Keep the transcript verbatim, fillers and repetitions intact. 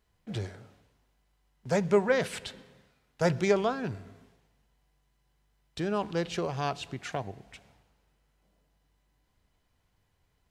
do. They'd be bereft. They'd be alone. Do not let your hearts be troubled.